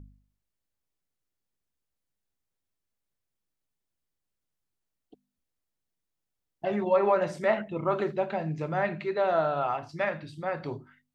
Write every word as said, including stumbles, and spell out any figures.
ايوه ايوه، انا سمعت الراجل ده كان زمان كده، سمعته سمعته.